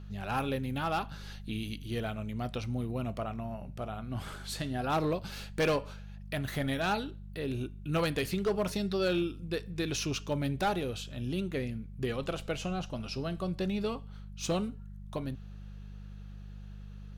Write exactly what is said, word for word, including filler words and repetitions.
señalarle ni nada, y, y el anonimato es muy bueno para no, para no señalarlo, pero en general el noventa y cinco por ciento del, de, de sus comentarios en LinkedIn de otras personas cuando suben contenido son comentarios